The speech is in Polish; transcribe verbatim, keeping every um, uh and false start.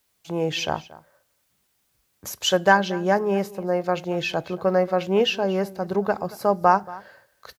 najważniejsza. W sprzedaży ja nie jestem najważniejsza, tylko najważniejsza jest ta druga osoba,